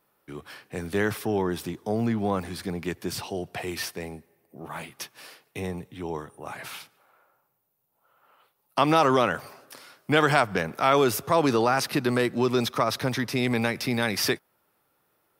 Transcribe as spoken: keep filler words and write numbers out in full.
and therefore is the only one who's going to get this whole pace thing right in your life. I'm not a runner. Never have been. I was probably the last kid to make Woodlands cross-country team in nineteen ninety-six.